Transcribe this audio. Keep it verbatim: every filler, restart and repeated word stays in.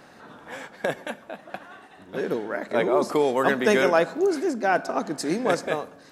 Little Raccoon. Like, oh, cool, we're going to be good. I'm thinking, like, who is this guy talking to? He must know.